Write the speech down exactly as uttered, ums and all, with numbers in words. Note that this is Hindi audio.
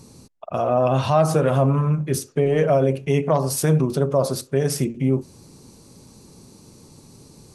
अ, हाँ सर, हम इस पे लाइक एक प्रोसेस से दूसरे प्रोसेस पे सीपीयू